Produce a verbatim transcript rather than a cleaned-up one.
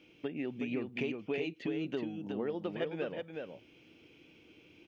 It'll be your gateway to the world of heavy metal.